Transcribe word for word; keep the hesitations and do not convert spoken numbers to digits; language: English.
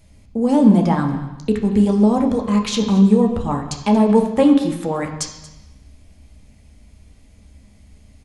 Well, Madame, it will be a laudable action on your part, and I will thank you for it.